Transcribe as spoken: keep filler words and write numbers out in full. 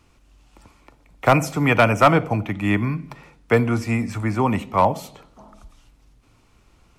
Kannst du mir deine Sammelpunkte geben, wenn du sie sowieso nicht brauchst?